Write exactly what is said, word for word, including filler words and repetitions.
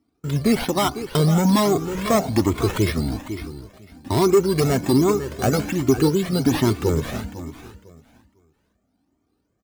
L'idée sera un moment fort de votre séjour. Rendez-vous dès maintenant à l'Office de tourisme de Saint-Pons.